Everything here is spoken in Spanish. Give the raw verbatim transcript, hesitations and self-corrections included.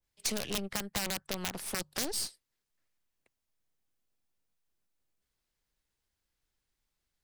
De hecho, le encantaba tomar fotos.